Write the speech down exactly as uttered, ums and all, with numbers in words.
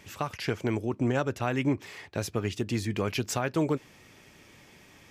Frachtschiffen im Roten Meer beteiligen. Das berichtet die Süddeutsche Zeitung.